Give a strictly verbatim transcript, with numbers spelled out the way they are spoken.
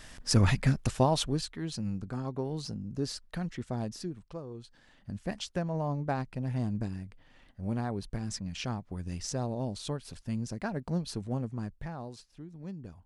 So I got the false whiskers and the goggles and this countrified suit of clothes and fetched them along back in a handbag. And when I was passing a shop where they sell all sorts of things, I got a glimpse of one of my pals through the window.